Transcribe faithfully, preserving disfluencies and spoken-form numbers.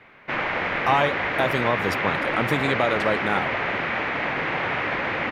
I effing love this blanket. I'm thinking about it right now.